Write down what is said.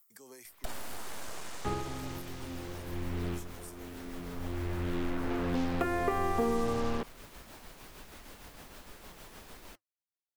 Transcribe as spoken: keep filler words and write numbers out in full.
ligových klubů.